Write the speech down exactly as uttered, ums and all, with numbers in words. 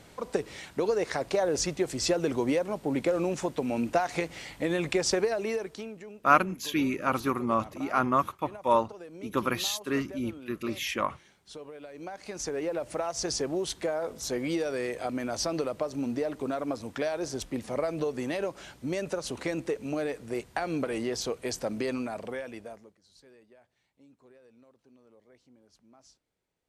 Luego de hackear el sitio oficial del gobierno, publicaron un fotomontaje en el que se ve al líder Kim Jong-un. Barn tri ar ddiwrnod i annog pobl i gofrestru i bleidleisio. Sobre la imagen se veía la frase "se busca", seguida de "amenazando la paz mundial con armas nucleares, despilfarrando dinero mientras su gente muere de hambre", y eso es también una realidad, lo que sucede allá en Corea del Norte, uno de los regímenes más